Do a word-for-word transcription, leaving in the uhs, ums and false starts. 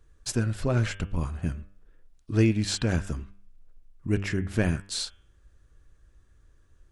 then flashed upon him. Lady Statham. Richard Vance.